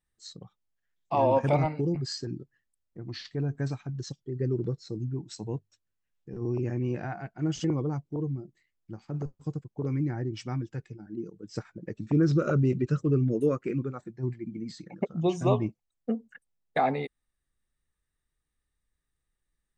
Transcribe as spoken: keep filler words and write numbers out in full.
الصراحة. يعني أنا اه بحب ألعب فعلا. كورة، بس ال- المشكلة كذا حد صاحبي جاله رباط صليبي وإصابات. ويعني أ- أ- أنا شايف لما بلعب كورة، ما لو حد خطف الكورة مني عادي، مش بعمل تاكل عليه أو بتزحلق. لكن في ناس بقى بي- بتاخد الموضوع كأنه بيلعب في الدوري الإنجليزي، يعني فمش فاهم بالظبط. ليه. يعني